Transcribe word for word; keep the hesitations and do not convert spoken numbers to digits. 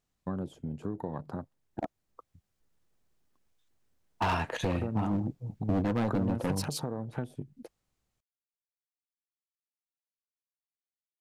말해주면 좋을 것 같아. 아, 그래. 그러면, 아, 고민해봐야겠는데. 차처럼 살 수 있다.